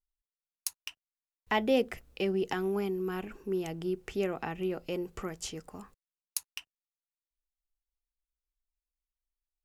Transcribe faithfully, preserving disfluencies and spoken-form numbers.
Adek ewi ang'wen mar mia gi piero ariyo en prochiko.